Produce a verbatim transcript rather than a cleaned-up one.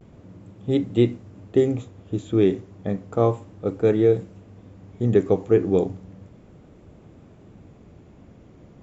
he did things his way and carved a career in the corporate world